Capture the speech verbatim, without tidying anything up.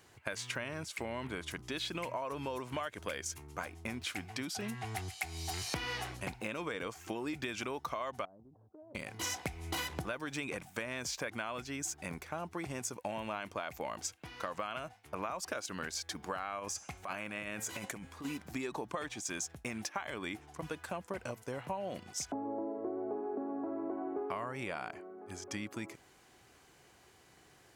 has transformed the traditional automotive marketplace by introducing an innovative, fully digital car buying experience. Leveraging advanced technologies and comprehensive online platforms, Carvana allows customers to browse, finance, and complete vehicle purchases entirely from the comfort of their homes. R E I is deeply